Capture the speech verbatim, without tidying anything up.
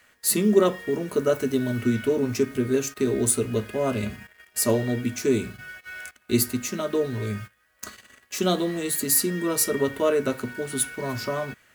Singura poruncă dată de Mântuitorul în ce privește o sărbătoare sau un obicei este cina Domnului. Cina Domnului este singura sărbătoare, dacă pot să spun așa,